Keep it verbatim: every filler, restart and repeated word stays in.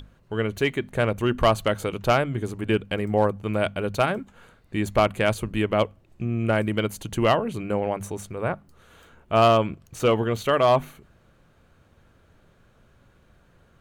We're going to take it kind of three prospects at a time, because if we did any more than that at a time, these podcasts would be about ninety minutes to two hours, and no one wants to listen to that. Um, so we're going to start off.